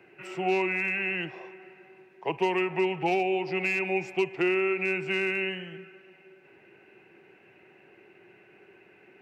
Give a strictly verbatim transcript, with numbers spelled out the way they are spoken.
своих, который был должен ему ступени сей.